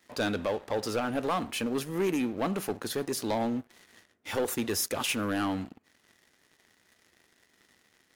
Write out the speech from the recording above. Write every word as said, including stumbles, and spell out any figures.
down to Balthazar and had lunch, and it was really wonderful because we had this long, healthy discussion around